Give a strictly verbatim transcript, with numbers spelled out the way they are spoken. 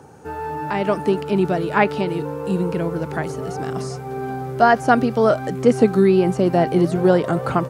I don't think anybody, I can't even get over the price of this mouse. But some people disagree and say that it is really uncomfortable.